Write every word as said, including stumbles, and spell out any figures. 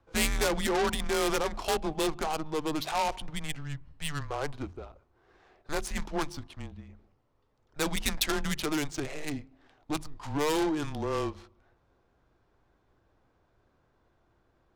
Thinking that we already know that I'm called to love God and love others, how often do we need to re- be reminded of that? And that's the importance of community. That we can turn to each other and say, hey, let's grow in love.